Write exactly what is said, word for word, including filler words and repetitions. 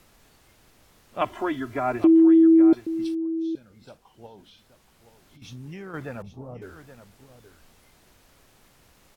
I pray your God is. I pray your God is. He's front and center. He's up close. He's nearer than a brother.